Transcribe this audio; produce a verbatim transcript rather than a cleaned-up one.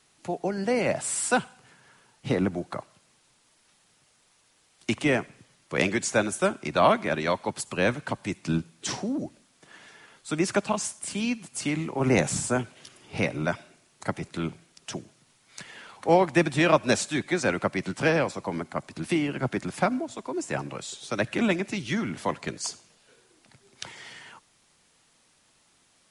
på å lese hele boka. Ikke på en gudstjeneste. I dag er det Jakobs brev kapittel to. Så vi skal ta oss tid til å lese hele kapittel to. Og det betyr at neste uke så er det kapittel tre, og så kommer kapittel fire, kapittel fem, og så kommer stjernedryss. Så det er ikke lenge til jul, folkens.